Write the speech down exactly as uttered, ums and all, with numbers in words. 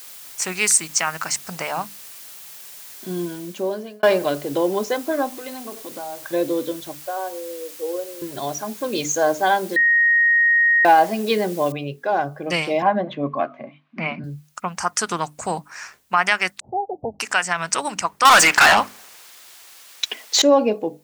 즐길 수 있지 않을까 싶은데요. 음, 좋은 생각인 것 같아요. 너무 샘플만 뿌리는 것보다 그래도 좀 적당히 좋은 어, 상품이 있어야 사람들이 생기는 법이니까 그렇게 네. 하면 좋을 것 같아. 네. 음. 그럼 다트도 넣고 만약에 추억의 뽑기까지 하면 조금 격떨어질까요? 추억의 뽑기.